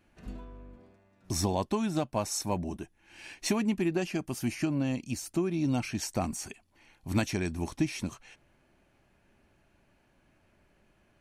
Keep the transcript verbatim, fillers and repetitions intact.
Золотой запас свободы. Сегодня передача, посвященная истории нашей станции. В начале двухтысячных